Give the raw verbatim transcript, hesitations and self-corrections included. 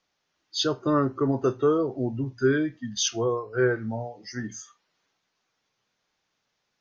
Certains commentateurs ont douté qu'il soit réellement juif.